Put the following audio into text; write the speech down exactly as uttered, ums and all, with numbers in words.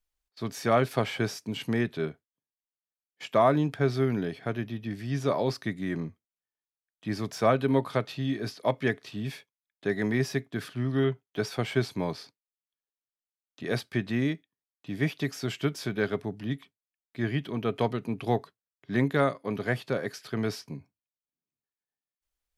Sozialfaschisten schmähte. Stalin persönlich hatte die Devise ausgegeben: Die Sozialdemokratie ist objektiv der gemäßigte Flügel des Faschismus. Die S P D, die wichtigste Stütze der Republik, geriet unter doppelten Druck linker und rechter Extremisten.